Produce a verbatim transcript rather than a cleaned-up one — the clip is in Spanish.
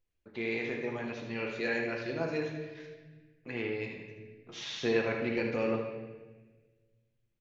que es el tema de las universidades nacionales, eh, se replica en todos los